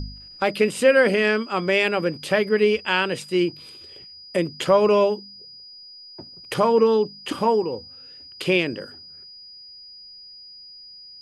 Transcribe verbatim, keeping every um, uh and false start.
I consider him a man of integrity, honesty, and total, total, total candor.